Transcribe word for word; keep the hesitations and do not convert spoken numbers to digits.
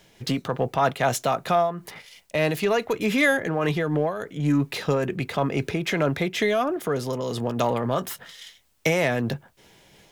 deep purple podcast dot com. And if you like what you hear and want to hear more, you could become a patron on Patreon for as little as one dollar a month. And